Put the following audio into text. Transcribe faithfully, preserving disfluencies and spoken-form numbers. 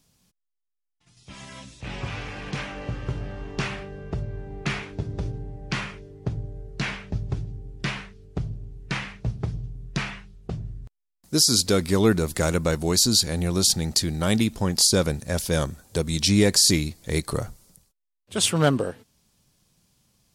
This is Doug Gillard of Guided by Voices, and you're listening to ninety point seven F M, W G X C, Acra. Just remember,